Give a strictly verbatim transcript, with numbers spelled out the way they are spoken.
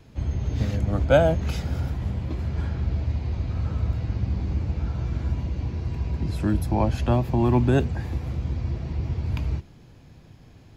And we're back. These roots washed off a little bit.